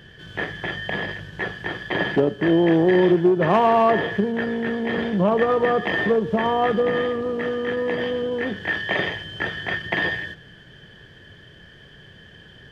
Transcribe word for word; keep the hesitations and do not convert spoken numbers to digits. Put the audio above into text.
चतुर्विधाश्री भगवत प्रसाद